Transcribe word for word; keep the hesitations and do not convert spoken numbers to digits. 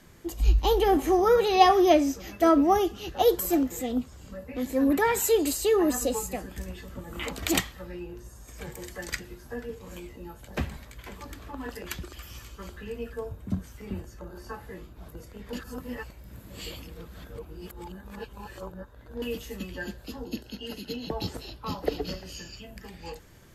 Angel polluted areas, the boy ate something. And we don't see the sewer system. From clinical experience from the suffering of these people who get nature me that food is the most powerful medicine in the world.